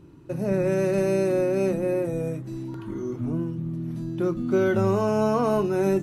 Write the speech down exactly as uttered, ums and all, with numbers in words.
है क्यों हम टुकड़ों में